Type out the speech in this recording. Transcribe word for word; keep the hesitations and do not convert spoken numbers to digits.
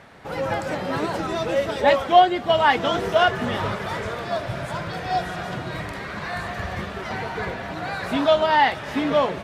Let's go, Nikolai. Don't stop, man. Single leg, single.